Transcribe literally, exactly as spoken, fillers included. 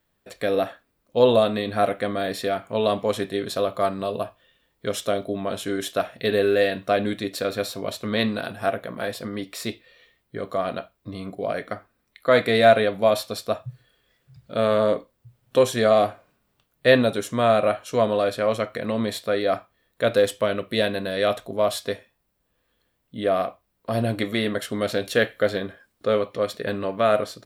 hetkellä ollaan niin härkämäisiä, ollaan positiivisella kannalla jostain kumman syystä edelleen, tai nyt itse asiassa vasta mennään härkämäisemmiksi, joka on niin kuin aika kaiken järjen vastasta. Öö, tosiaan ennätysmäärä suomalaisia osakkeenomistajia, käteispaino pienenee jatkuvasti, ja ainakin viimeksi kun mä sen tsekkasin, toivottavasti en ole väärässä